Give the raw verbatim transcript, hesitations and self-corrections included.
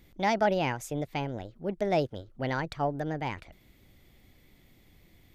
Nobody else in the family would believe me when I told them about it.